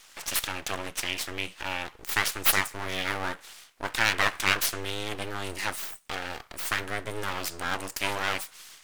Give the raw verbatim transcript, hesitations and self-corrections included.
it just kind of totally changed for me. Uh, freshman, sophomore year were, were kind of dark times for me. I didn't really have uh, a friend group, even though I was involved with K-Life.